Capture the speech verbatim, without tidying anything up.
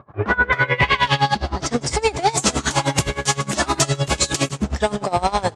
아, 좀 틈이 돼? 그런 건